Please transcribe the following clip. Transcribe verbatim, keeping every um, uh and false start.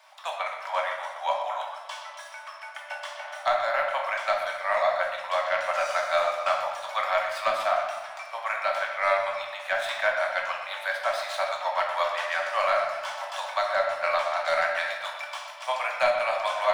Oktober dua ribu dua puluh. Anggaran pemerintah federal akan dikeluarkan pada tanggal enam Oktober hari Selasa. Pemerintah federal mengindikasikan akan menginvestasi satu koma dua miliar dolar untuk magang dalam anggarannya itu. Pemerintah telah mengeluarkan